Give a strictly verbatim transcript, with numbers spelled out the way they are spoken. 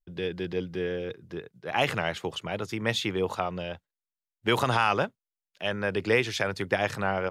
de, de, de, de, de, de eigenaar is volgens mij, dat hij Messi wil gaan, uh, wil gaan halen. En uh, de Glazers zijn natuurlijk de eigenaren